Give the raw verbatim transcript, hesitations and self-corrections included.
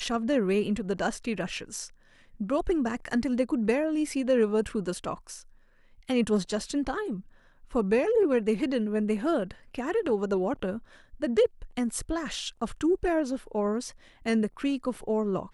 shoved their way into the dusty rushes, groping back until they could barely see the river through the stalks. And it was just in time, for barely were they hidden when they heard, carried over the water, the dip and splash of two pairs of oars and the creak of oar lock.